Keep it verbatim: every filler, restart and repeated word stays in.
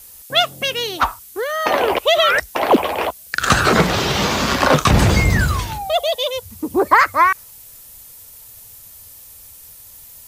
Whippity! Mm.